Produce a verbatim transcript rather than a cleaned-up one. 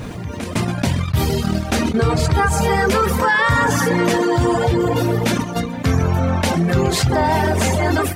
Não está sendo fácil. Não está sendo